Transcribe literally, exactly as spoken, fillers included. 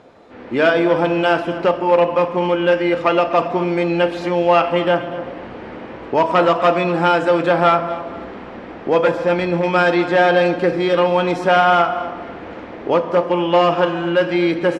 يا أيها الناس اتقوا ربكم الذي خلقكم من نفس واحدة وخلق منها زوجها وبث منهما رجالا كثيرا ونساء واتقوا الله الذي تسألون